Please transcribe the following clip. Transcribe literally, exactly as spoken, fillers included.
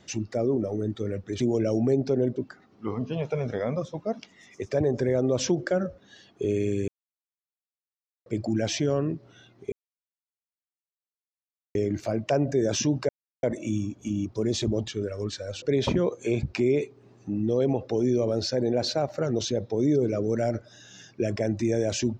resultado un aumento en el precio. El aumento en el azúcar. ¿Los banqueños están entregando azúcar? Están entregando azúcar, eh, especulación, eh, el faltante de azúcar y, y por ese motivo de la bolsa de azúcar. El precio es que no hemos podido avanzar en la zafra, no se ha podido elaborar la cantidad de azúcar